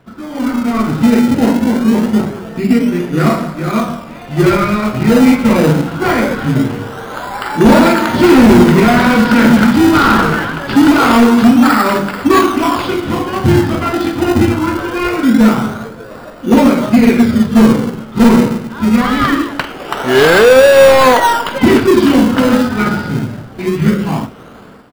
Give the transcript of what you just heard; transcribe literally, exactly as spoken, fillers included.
Come on, come on, come on, come on. You get it? Yeah, yeah, yeah. Here we go. Thank you. One, two. Yeah, yeah. Too loud. Too loud, too loud. Look, y'all should come up here. Somebody should come up here and ring the melody down. One, yeah, this is good. Good. Can y'all hear me? Yeah. This is your first lesson in hip hop.